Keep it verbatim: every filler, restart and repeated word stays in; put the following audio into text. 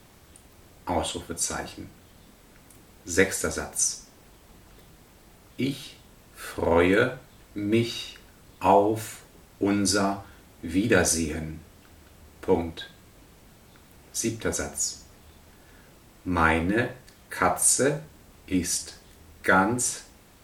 Ausrufezeichen. Sechster Satz. Ich freue mich auf unser Wiedersehen. Punkt. Siebter Satz. Meine Katze ist ganz